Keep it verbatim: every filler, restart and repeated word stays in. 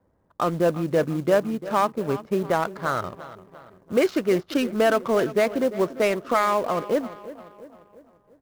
on w w w dot talking with t dot com. Michigan's chief medical executive will stand trial on